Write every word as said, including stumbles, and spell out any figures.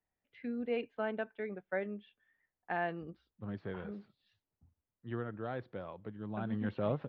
two dates lined up during the Fringe, and let me say this: um, you're in a dry spell, but you're lining yourself